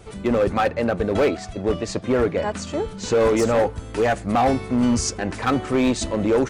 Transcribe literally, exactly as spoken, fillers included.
you know, it might end up in the waste. It will disappear again. That's true. So, That's you know, true. we have mountains and countries on the ocean.